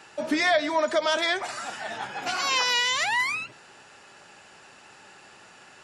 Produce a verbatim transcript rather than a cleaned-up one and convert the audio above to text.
Pierre, you want to come out here?